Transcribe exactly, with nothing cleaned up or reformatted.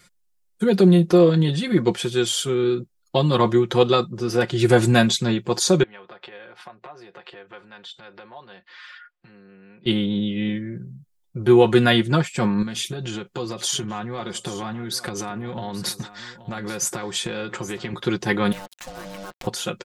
W sumie to mnie to nie dziwi, bo przecież on robił to dla z jakiejś wewnętrznej potrzeby. Miał takie fantazje, takie wewnętrzne demony. I byłoby naiwnością myśleć, że po zatrzymaniu, aresztowaniu i skazaniu on nagle stał się człowiekiem, który tego nie ma potrzeb.